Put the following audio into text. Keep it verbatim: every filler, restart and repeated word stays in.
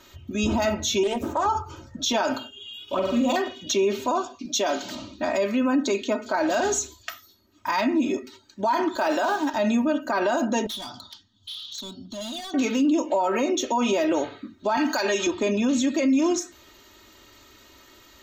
We have J for jug. What we have? J for jug. Now everyone take your colors and you one color and you will color the jug. So they are giving you orange or yellow. One color you can use. You can use